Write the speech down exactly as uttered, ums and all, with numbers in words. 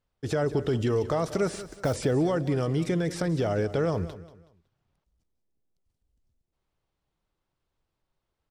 E qarku të Gjirokastrës ka sqaruar dinamikën e kësaj ngjarje të rëndë.